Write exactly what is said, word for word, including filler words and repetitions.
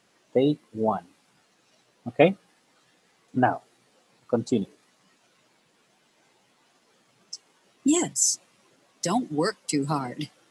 take one. Okay, now continue. Yes, don't work too hard.